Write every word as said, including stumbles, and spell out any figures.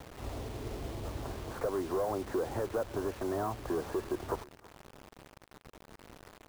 Discovery's rolling to a heads-up position now to assist its performance.